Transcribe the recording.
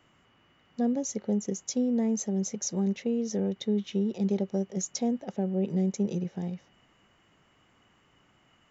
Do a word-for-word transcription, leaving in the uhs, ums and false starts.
Number sequence IS T nine seven six one three Zero two G and Date of birth IS tenth February nineteen eighty five